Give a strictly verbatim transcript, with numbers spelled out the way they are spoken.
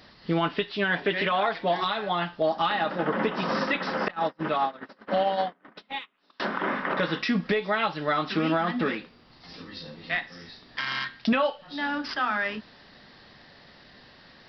You want fifteen hundred fifty dollars? Well, I want, well, I have over fifty-six thousand dollars, all cash. Because of two big rounds in round two and round three. Cash. Nope. No, sorry.